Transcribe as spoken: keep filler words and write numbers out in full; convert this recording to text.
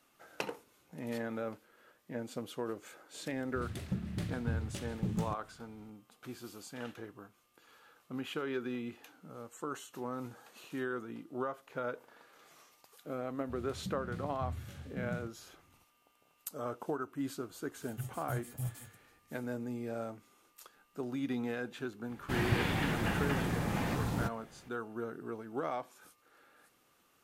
and uh, and some sort of sander, and then sanding blocks and pieces of sandpaper. Let me show you the uh, first one here, the rough cut. Uh, remember, this started off as a quarter piece of six inch pipe, and then the uh, the leading edge has been created. Now it's they're really really rough.